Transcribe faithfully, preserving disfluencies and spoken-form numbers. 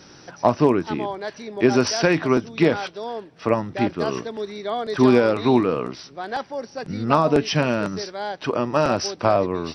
Authority is a sacred gift from people to their rulers, not a chance to amass power